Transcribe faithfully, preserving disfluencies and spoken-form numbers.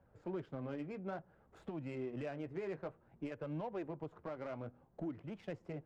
Слышно, но и видно. В студии Леонид Верехов. И это новый выпуск программы «Культ личности».